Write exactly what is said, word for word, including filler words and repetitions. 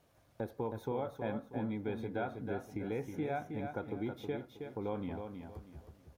Es profesor en Universidad de Silesia en Katowice, Polonia.